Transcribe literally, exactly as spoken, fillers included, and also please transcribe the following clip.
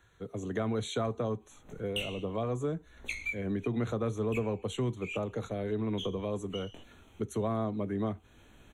אז לגמרי שאוט-אוט על הדבר הזה. מיתוג מחדש זה לא דבר פשוט, וטל ככה הרים לנו את הדבר הזה בצורה מדהימה.